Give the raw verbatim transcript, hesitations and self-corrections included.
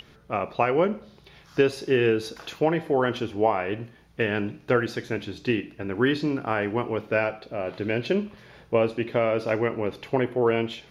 uh, plywood. This is twenty-four inches wide and thirty-six inches deep. And the reason I went with that uh, dimension was because I went with twenty-four inch